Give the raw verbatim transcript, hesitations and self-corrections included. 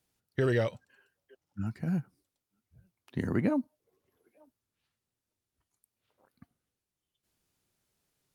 Here we go. Okay. Here we go.